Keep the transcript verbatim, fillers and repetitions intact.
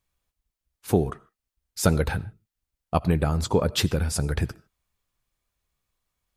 four, संगठन, अपने dance को अच्छी तरह संगठित